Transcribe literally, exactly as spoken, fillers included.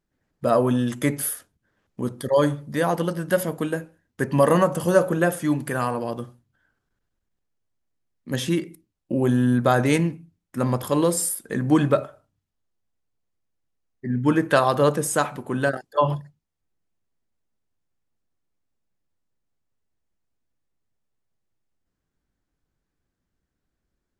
بقى والكتف والتراي، دي عضلات الدفع كلها بتمرنها، بتاخدها كلها في يوم كده على بعضها. ماشي. وبعدين لما تخلص البول بقى، البول بتاع عضلات السحب كلها، ظهر.